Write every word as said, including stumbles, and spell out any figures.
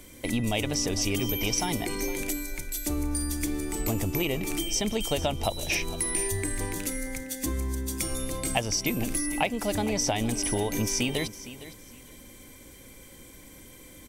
that you might have associated with the assignment. When completed, simply click on Publish. As a student, I can click on the Assignments tool and see there's